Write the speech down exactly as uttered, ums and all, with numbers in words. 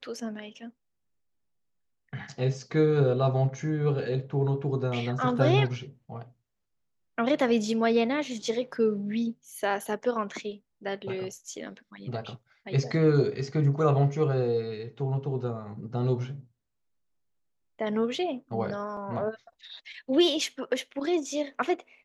tous américains. Est-ce que euh, l'aventure, elle tourne autour d'un d'un En certain vrai, objet? Ouais, en vrai, t'avais dit Moyen Âge, je dirais que oui, ça, ça peut rentrer dans le d'accord, style un peu Moyen Âge. d'accord. Est-ce Vibe. que, est-ce que du coup l'aventure elle tourne autour d'un d'un objet? T'as un objet? Ouais, Non. non. euh, Oui, je, peux- je pourrais dire. En fait,